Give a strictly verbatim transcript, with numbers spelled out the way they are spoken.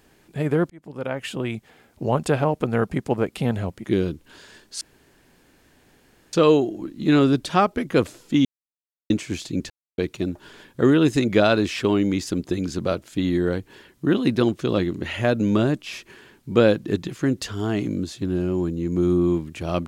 hey, there are people that actually want to help, and there are people that can help you. Good. So, you know, the topic of fear is an interesting topic, and I really think God is showing me some things about fear. I really don't feel like I've had much, but at different times, you know, when you move, job